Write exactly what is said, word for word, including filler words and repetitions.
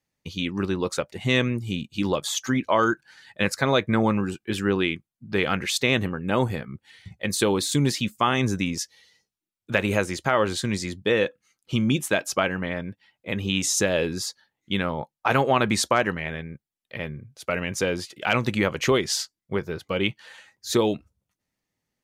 He really looks up to him. He he loves street art. And it's kind of like no one is really, they understand him or know him. And so as soon as he finds these, that he has these powers, as soon as he's bit, he meets that Spider-Man and he says, you know, I don't want to be Spider-Man. And, and Spider-Man says, I don't think you have a choice with this, buddy. So